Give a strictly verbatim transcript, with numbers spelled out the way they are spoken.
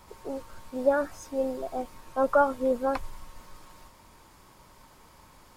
ou bien s'il est encore vivant.